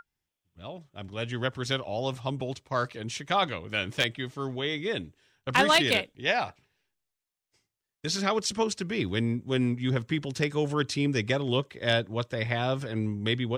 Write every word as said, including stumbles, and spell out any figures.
Well, I'm glad you represent all of Humboldt Park and Chicago, then. Thank you for weighing in. Appreciate I like it. it. Yeah. This is how it's supposed to be. When when you have people take over a team, they get a look at what they have and maybe what